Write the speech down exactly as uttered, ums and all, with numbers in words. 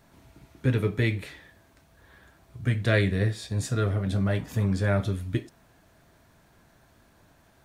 bit of a big, a big day this, instead of having to make things out of bits.